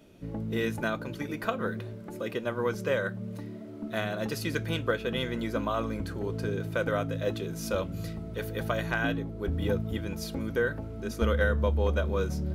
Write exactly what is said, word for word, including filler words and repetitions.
is now completely covered. It's like it never was there. And I just used a paintbrush. I didn't even use a modeling tool to feather out the edges. So if, if I had, it would be even smoother. This little air bubble that was